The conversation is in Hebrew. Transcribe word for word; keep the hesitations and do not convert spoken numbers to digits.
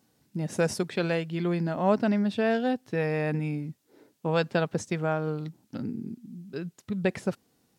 אני אעשה סוג של גילוי נאות, אני משערת. אני עובדת על הפסטיבל בכסף